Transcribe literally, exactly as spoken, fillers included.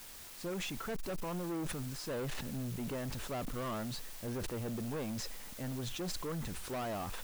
So she crept up on the roof of the safe and began to flap her arms, as if they had been wings, and was just going to fly off.